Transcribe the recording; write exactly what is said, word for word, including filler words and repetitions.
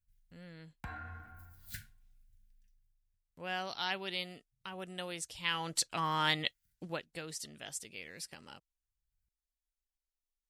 Mm. Well, I wouldn't. I wouldn't always count on what ghost investigators come up.